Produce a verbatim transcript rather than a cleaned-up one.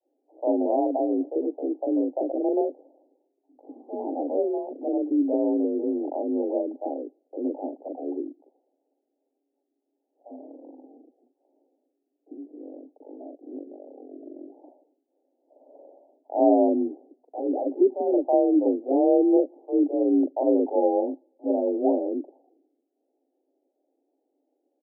for law-abiding citizens from the Second Amendment, probably not going to be donating on your website in the past couple of weeks. So, just let me know. Um, I, I keep trying to find the one freaking article that I want.